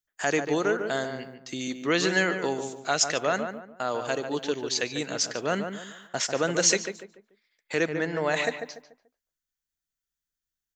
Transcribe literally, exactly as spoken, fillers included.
هاري بوتر and the prisoner of Azkaban أو هاري بوتر وسجين أزكابان. أزكابان ده سجن هرب منه واحد